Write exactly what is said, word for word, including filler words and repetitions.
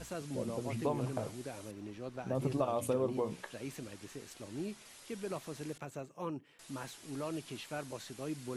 پس از ملاقات میان محمود احمدی نژاد و علی لاریجانی رئیس مجلس اسلامی که بلافاصله پس از آن مسئولان کشور با صدای